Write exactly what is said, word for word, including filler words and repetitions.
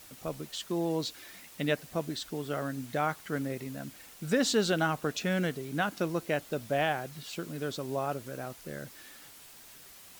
the public schools, and yet the public schools are indoctrinating them. This is an opportunity not to look at the bad. Certainly there's a lot of it out there.